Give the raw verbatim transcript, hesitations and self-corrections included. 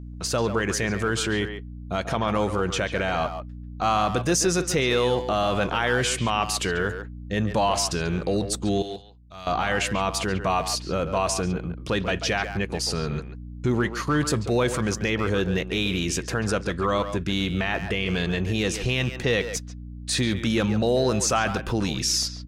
celebrate its anniversary, uh, come on over and check it out. Uh, but this is a tale of an Irish mobster in Boston, old school uh, Irish mobster in Bob's, uh, Boston, played by Jack Nicholson, who recruits a boy from his neighborhood in the eighties. It turns out to grow up to be Matt Damon, and he is handpicked to be a mole inside the police.